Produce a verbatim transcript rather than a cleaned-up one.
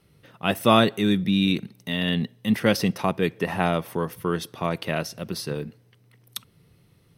I thought it would be an interesting topic to have for a first podcast episode.